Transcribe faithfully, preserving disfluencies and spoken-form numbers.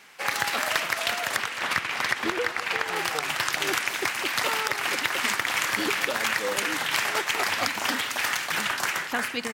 Klaus-Peter